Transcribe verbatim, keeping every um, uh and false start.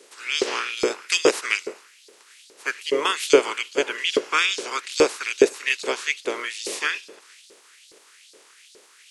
Thomas Mann. Cette immense œuvre de près de mille pages retrace la destinée tragique d'un musicien